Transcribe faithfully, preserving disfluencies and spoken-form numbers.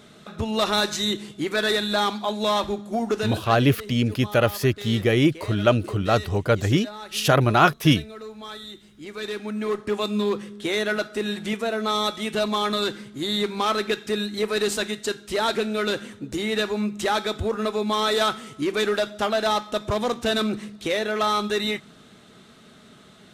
मुखालिफ टीम की तरफ से की गई खुल्लम खुल्ला धोखाधड़ी शर्मनाक थी। ഇവരെ മുന്നോട്ട് വന്നു. കേരളത്തിൽ വിവരണാതീതമാണ് ഈ മാർഗത്തിൽ ഇവര് സഹിച്ച ത്യാഗങ്ങൾ. ധീരവും ത്യാഗപൂർണവുമായ ഇവരുടെ തളരാത്ത പ്രവർത്തനം കേരളാന്തരീക്ഷ